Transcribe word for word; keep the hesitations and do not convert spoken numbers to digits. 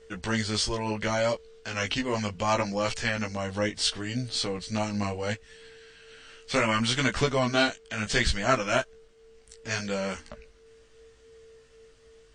it brings this little guy up, and I keep it on the bottom left hand of my right screen, so it's not in my way. So anyway, I'm just going to click on that, and it takes me out of that. And uh,